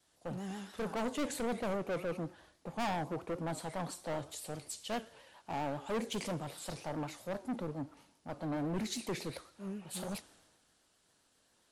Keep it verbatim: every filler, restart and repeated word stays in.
Тэр гожиг сургуулийн хувьд бол тухайн хүүхдүүд маань Солонгост очиж суралцчаад хоёр жилийн боловсролоор маш хурдан түргэн одоо мэргэжил дэвшлүүлэх сургалт